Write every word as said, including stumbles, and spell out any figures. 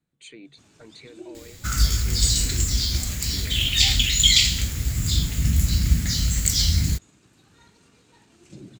Treat until oil until the